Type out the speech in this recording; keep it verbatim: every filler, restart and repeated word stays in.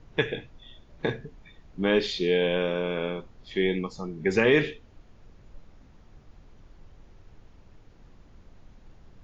ماشي. آه، فين مثلا؟ الجزائر.